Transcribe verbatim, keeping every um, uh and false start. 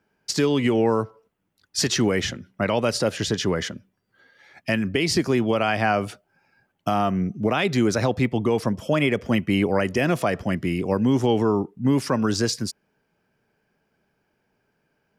still your situation, right? All that stuff's your situation. And basically what I have, um, what I do is I help people go from point A to point B, or identify point B, or move over, move from resistance